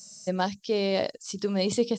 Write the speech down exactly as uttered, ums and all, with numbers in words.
Además que si tú me dices que